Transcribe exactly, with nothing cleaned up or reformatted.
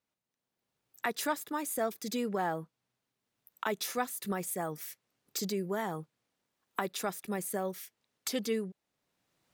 I trust myself to do well. I trust myself to do well. I trust myself to do